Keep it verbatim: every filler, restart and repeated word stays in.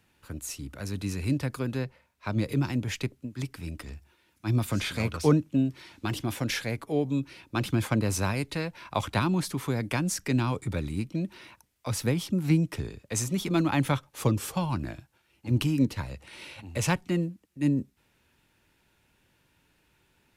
Prinzip. Also diese Hintergründe haben ja immer einen bestimmten Blickwinkel. Manchmal von schräg genau unten, manchmal von schräg oben, manchmal von der Seite. Auch da musst du vorher ganz genau überlegen, aus welchem Winkel. Es ist nicht immer nur einfach von vorne. Im Gegenteil. Mhm. Es hat einen, einen